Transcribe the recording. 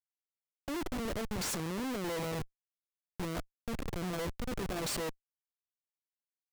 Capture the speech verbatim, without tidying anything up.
Jokainen elämässä on onnellinen ja jokainen on tyytyväisiä.